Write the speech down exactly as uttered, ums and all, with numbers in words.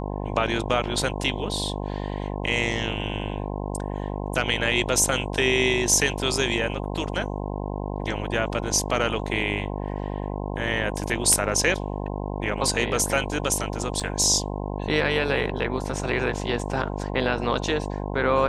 varios barrios antiguos. Eh, también hay bastantes centros de vida nocturna, digamos ya para, para lo que eh, a ti te gustará hacer. Digamos, Ok, hay ok. bastantes, bastantes opciones. Sí, a ella le, le gusta salir de fiesta en las noches, pero